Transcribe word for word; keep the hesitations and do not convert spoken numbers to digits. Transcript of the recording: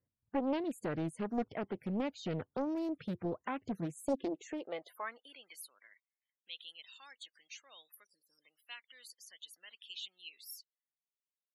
But many studies have looked at the connection only in people actively seeking treatment for an eating disorder, making it hard to control for confounding factors such as medication use.